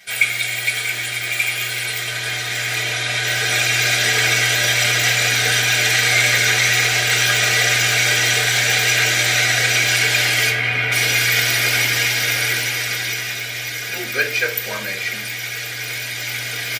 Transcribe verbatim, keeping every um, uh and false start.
Good chip formation.